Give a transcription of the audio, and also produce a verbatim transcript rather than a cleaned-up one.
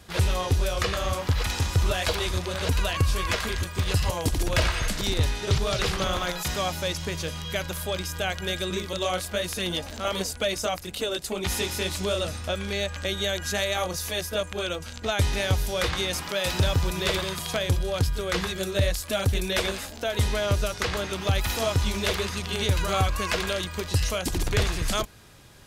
You know I'm well known. Black nigga with a black trigger, creeping through your home, boy. Yeah, the world is mine like the Scarface picture. Got the forty stock, nigga, leave a large space in you. I'm in space off the killer twenty-six inch Willa. Amir and Young Jay, I was fenced up with them. Locked down for a year, spreading up with niggas. Trade war story, leaving lead stuck in niggas. thirty rounds out the window like fuck you niggas. You get robbed cause you know you put your trust in bitches. I'm